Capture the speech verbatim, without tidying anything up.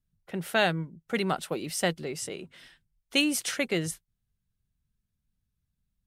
confirm pretty much what you've said, Lucy. These triggers